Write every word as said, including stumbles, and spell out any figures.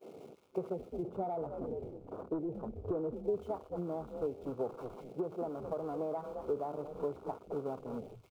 que se escuchara la gente. Y dijo, quien escucha no se equivoca. Y es la mejor manera de dar respuesta y de atender.